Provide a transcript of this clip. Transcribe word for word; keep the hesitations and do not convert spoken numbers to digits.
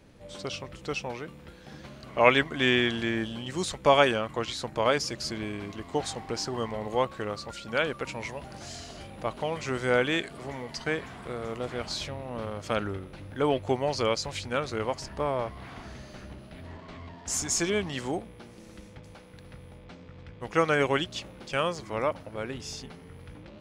Ça change, tout a changé. Alors les, les, les niveaux sont pareils, hein. Quand je dis sont pareils, c'est que les, les courses sont placées au même endroit que l'ascent final, il n'y a pas de changement. Par contre, je vais aller vous montrer euh, la version, euh, enfin le, là où on commence de la version finale, vous allez voir que c'est pas... C'est les mêmes niveaux. Donc là on a les reliques, quinze, voilà, on va aller ici.